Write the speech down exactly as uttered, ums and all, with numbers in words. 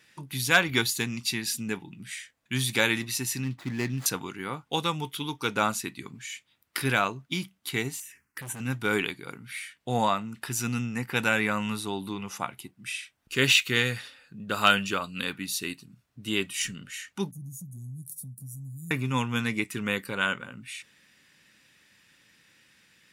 Bu güzel gösterinin içerisinde bulmuş. Rüzgar elbisesinin tüllerini savuruyor. O da mutlulukla dans ediyormuş. Kral ilk kez kızını böyle görmüş. O an kızının ne kadar yalnız olduğunu fark etmiş. Keşke daha önce anlayabilseydim diye düşünmüş. Bu kızı görmek için kızını her gün ormana getirmeye karar vermiş.